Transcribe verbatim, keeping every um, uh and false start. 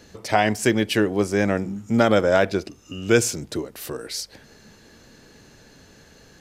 time signature it was in or none of that. I just listened to it first.